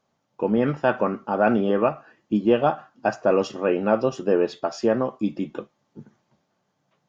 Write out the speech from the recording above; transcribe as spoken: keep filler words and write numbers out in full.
Comienza con Adán y Eva y llega hasta los reinados de Vespasiano y Tito.